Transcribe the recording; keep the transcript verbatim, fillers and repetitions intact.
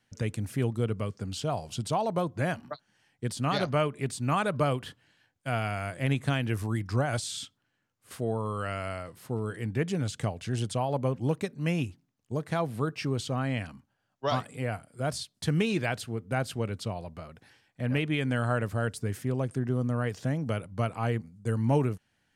they can feel good about themselves. It's all about them. It's not yeah. about it's not about uh, any kind of redress for uh, for Indigenous cultures. It's all about, look at me, look how virtuous I am. Right. Uh, yeah. That's to me. That's what that's what it's all about. And yeah. maybe in their heart of hearts, they feel like they're doing the right thing, but but I their motive